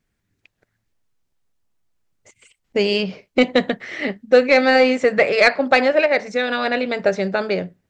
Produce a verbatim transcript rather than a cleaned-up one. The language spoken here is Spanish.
Sí. ¿Tú qué me dices? De- ¿Acompañas el ejercicio de una buena alimentación también?